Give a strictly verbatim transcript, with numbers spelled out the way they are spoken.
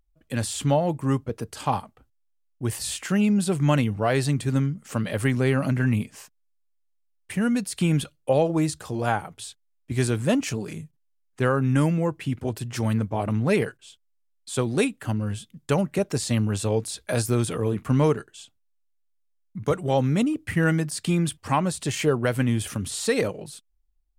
in a small group at the top, with streams of money rising to them from every layer underneath. Pyramid schemes always collapse because eventually there are no more people to join the bottom layers, so latecomers don't get the same results as those early promoters. But while many pyramid schemes promise to share revenues from sales,